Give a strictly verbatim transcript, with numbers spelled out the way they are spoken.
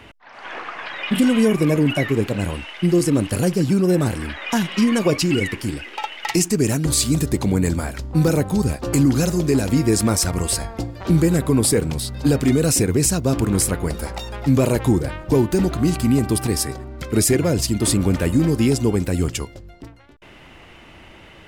Yo le voy a ordenar un taco de camarón, dos de mantarraya y uno de marlin. Ah, y un aguachile al tequila. Este verano siéntete como en el mar. Barracuda, el lugar donde la vida es más sabrosa. Ven a conocernos. La primera cerveza va por nuestra cuenta. Barracuda, Cuauhtémoc mil quinientos trece. Reserva al ciento cincuenta y uno, diez noventa y ocho.